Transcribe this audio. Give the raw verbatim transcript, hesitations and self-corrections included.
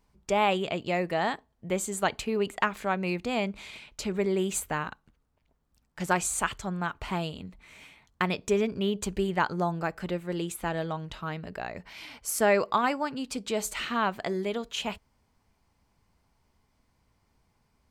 day at yoga, this is like two weeks after I moved in, to release that, because I sat on that pain. And it didn't need to be that long. I could have released that a long time ago. So I want you to just have a little check